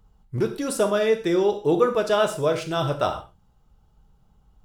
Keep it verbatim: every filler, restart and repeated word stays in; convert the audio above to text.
મૃત્યુ સમયે તેઓ ઓગણપચાસ વર્ષના હતા.